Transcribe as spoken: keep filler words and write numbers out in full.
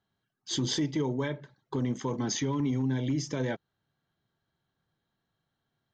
Su sitio web con información y una lista de